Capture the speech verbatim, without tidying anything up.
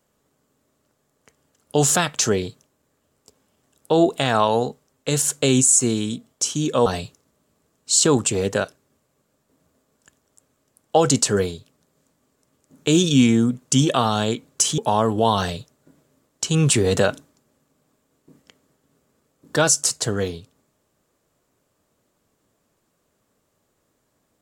Olfactory, O L F A C T O R Y, 嗅觉的。Auditory, A U D I T R Y, 听觉的。Gustatory,